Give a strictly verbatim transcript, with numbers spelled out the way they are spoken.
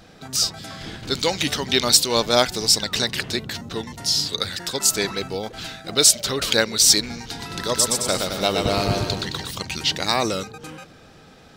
Den Donkey Kong den hast du erwerkt, das ist ein kleiner Kritikpunkt. Trotzdem, mais bon, ein bisschen todfrei muss Sinn. Die ganze Zeit Donkey Kong freundlich gehalten.